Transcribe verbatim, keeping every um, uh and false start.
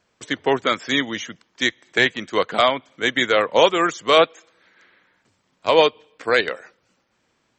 most important thing we should t- take into account. Maybe there are others, but how about prayer?